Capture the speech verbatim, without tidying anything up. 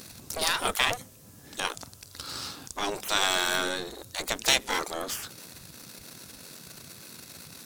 Ja, oké. Okay. Ja. Want uh, ik heb twee partners.